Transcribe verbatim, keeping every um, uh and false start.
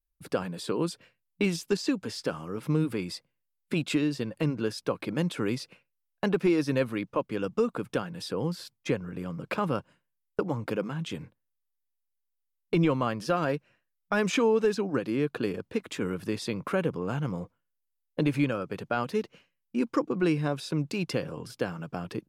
of dinosaurs, is the superstar of movies, features in endless documentaries, and appears in every popular book of dinosaurs, generally on the cover, that one could imagine. In your mind's eye, I am sure there's already a clear picture of this incredible animal, and if you know a bit about it, you probably have some details down about it